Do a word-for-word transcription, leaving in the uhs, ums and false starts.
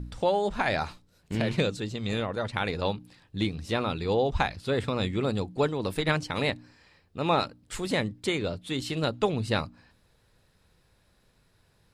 脱欧派啊，在这个最新民调调查里头领先了留欧派，所以说呢，舆论就关注的非常强烈。那么出现这个最新的动向，